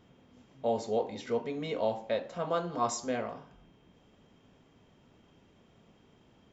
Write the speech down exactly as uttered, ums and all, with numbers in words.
Oswald IS dropping Me off At Taman Mas Merah